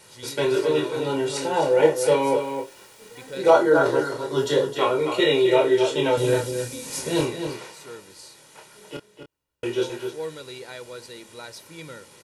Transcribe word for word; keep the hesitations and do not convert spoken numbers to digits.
Spends it on, on your style, right? So you got your like, legit, not even kidding, you got your just, you know, your spin. You just, just formally I was a blasphemer.